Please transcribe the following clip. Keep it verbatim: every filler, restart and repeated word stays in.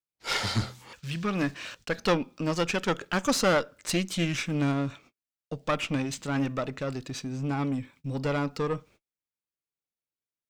Výborne. Takto na začiatok, ako sa cítiš na opačnej strane barikády? Ty si známy moderátor.